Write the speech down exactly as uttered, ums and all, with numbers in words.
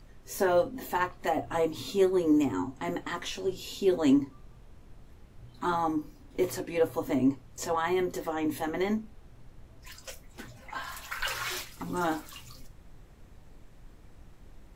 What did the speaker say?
So the fact that I'm healing now, I'm actually healing, um, it's a beautiful thing. So I am Divine Feminine. I'm gonna